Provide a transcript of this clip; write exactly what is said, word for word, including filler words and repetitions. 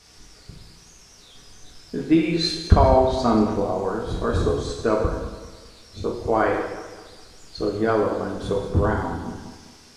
These tall sunflowers are so stubborn, so quiet, so yellow and so brown.